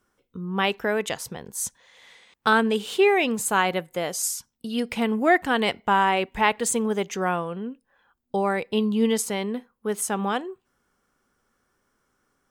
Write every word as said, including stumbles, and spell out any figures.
micro adjustments. On the hearing side of this, you can work on it by practicing with a drone or in unison with someone.